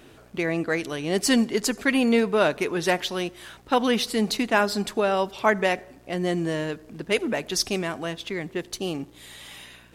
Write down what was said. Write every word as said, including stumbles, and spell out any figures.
daring greatly. And it's in, it's a pretty new book. It was actually published in two thousand twelve, hardback, and then the, the paperback just came out last year in fifteen.